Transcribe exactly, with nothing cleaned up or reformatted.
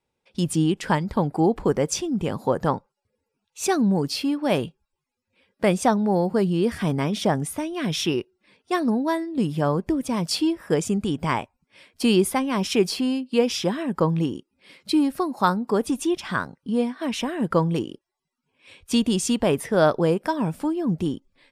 以及传统古朴的庆典活动。项目区位，本项目位于海南省三亚市亚龙湾旅游度假区核心地带，距三亚市区约十二公里，距凤凰国际机场约二十二公里。基地西北侧为高尔夫用地，